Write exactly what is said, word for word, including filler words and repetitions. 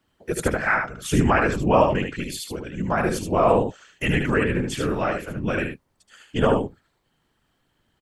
it's going to happen. So you might as well make peace with it. You might as well integrate it into your life and let it, you know,